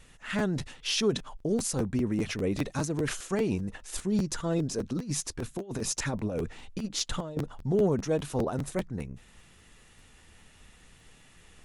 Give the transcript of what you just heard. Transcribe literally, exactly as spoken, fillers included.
And should also be reiterated as a refrain three times at least before this tableau, each time more dreadful and threatening.